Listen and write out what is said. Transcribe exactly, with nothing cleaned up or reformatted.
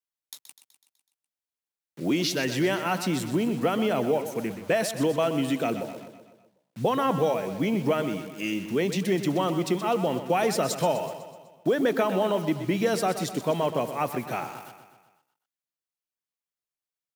Which Nigerian artist win Grammy Award for the Best Global Music Album? Burna Boy win Grammy in twenty twenty-one with him album Twice as Tall, wey make him one of the biggest artists to come out of Africa.